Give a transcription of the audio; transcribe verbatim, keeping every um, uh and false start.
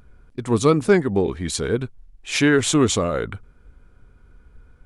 It was unthinkable, he said. Sheer suicide.